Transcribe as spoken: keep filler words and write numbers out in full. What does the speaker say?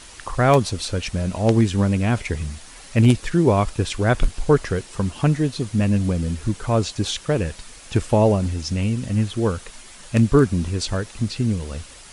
crowds of such men always running after him, and he threw off this rapid portrait from hundreds of men and women who caused discredit to fall on his name and his work, and burdened his heart continually.